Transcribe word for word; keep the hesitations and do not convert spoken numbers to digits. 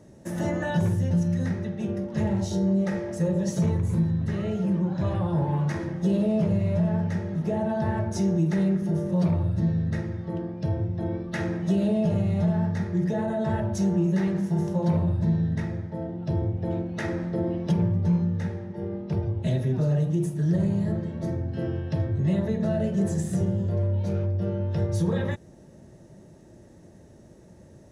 Tell us it's good to be compassionate ever since the day you were born. Yeah, you got a lot to be thankful for. Yeah, we've got a lot to be thankful for. Everybody gets the land, and everybody gets a seed. So every